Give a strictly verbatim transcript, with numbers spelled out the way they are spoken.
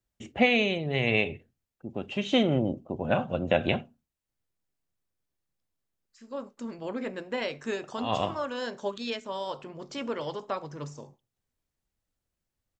스페인의 그거 출신 그거야? 원작이야? 그건 좀 모르겠는데, 그 아, 아. 건축물은 거기에서 좀 모티브를 얻었다고 들었어.